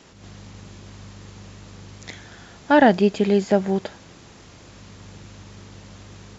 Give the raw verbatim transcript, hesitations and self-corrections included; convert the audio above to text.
а родителей зовут